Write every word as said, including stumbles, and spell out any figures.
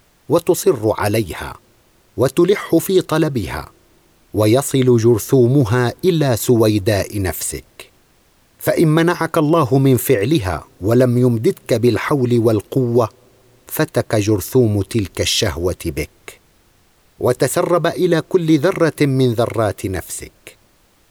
وتصر عليها وتلح في طلبها، ويصل جرثومها إلى سويداء نفسك. فإن منعك الله من فعلها ولم يمددك بالحول والقوة، فتك جرثوم تلك الشهوة بك، وتسرب إلى كل ذرة من ذرات نفسك.